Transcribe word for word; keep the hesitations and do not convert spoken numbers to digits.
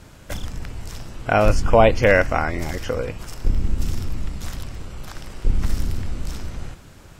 That was quite terrifying, actually.